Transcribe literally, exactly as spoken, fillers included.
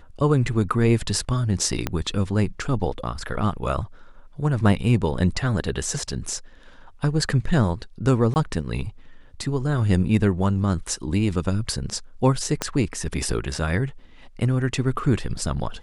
Owing to a grave despondency which of late troubled Oscar Otwell, one of my able and talented assistants, I was compelled, though reluctantly, to allow him either one month's leave of absence or six weeks if he so desired, in order to recruit him somewhat.